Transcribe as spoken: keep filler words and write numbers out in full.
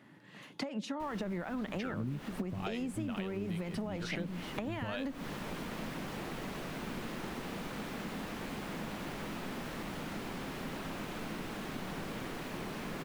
Take charge of your own air with Easy Breathe ventilation. And